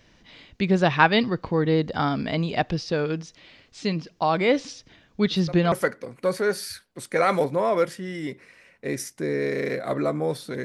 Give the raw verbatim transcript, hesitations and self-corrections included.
because I haven't recorded um, any episodes since August, which has been... Perfecto. Entonces, pues quedamos, ¿no? A ver si este, hablamos... Eh,